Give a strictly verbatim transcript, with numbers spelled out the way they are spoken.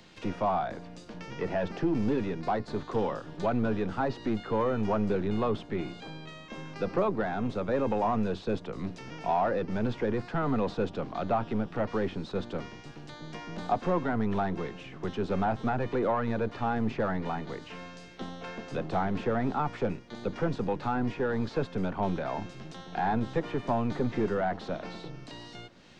five. It has two million bytes of core, one million high-speed core and one million low-speed. The programs available on this system are Administrative Terminal System, a document preparation system. A programming language, which is a mathematically oriented time-sharing language. The time-sharing option, the principal time-sharing system at Holmdel, and picture phone computer access.